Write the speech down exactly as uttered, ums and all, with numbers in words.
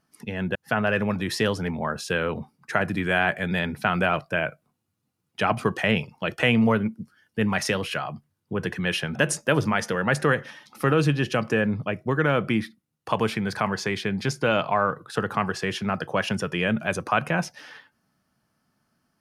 and found out I didn't want to do sales anymore. So tried to do that, and then found out that jobs were paying, like paying more than, than my sales job with the commission. That's that was my story. My story, for those who just jumped in, like we're going to be publishing this conversation, just the, our sort of conversation, not the questions at the end, as a podcast.